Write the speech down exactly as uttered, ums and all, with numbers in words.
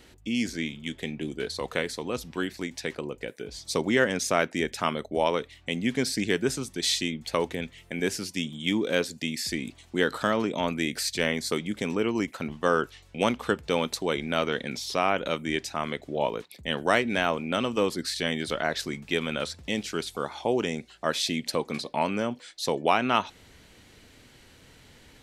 easy you can do this. Okay, so let's briefly take a look at this. So we are inside the Atomic Wallet, and you can see here this is the SHIB token and this is the U S D C. We are currently on the exchange, so you can literally convert one crypto into another inside of the Atomic Wallet. And right now none of those exchanges are actually giving us interest for holding our SHIB tokens on them, so why not